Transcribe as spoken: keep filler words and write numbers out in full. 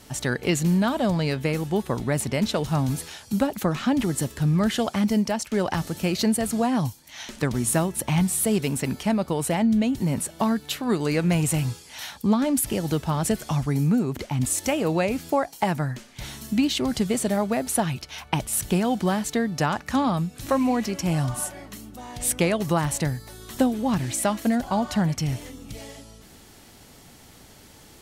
Master is not only available for residential homes, but for hundreds of commercial and industrial applications as well. The results and savings in chemicals and maintenance are truly amazing. Limescale deposits are removed and stay away forever. Be sure to visit our website at scale blaster dot com for more details. Scale Blaster, the water softener alternative.